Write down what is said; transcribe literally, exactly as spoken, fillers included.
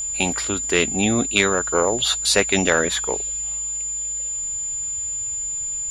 include the New Era Girls Secondary School.